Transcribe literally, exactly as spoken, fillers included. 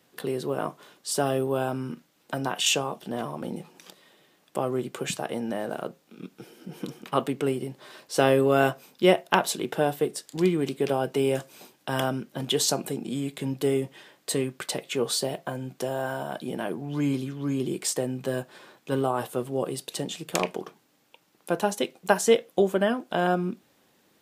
as well. So um, and that's sharp now. I mean, if I really push that in there, that I'd be bleeding. So uh, yeah, absolutely perfect. Really, really good idea, um, and just something that you can do to protect your set and uh, you know, really, really extend the the life of what is potentially cardboard. Fantastic. That's it all for now. Um,